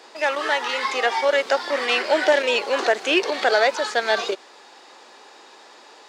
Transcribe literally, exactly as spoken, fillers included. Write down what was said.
L'una che tira fuori i toccorni, un per me, un per te, un per la vecchia San Martino.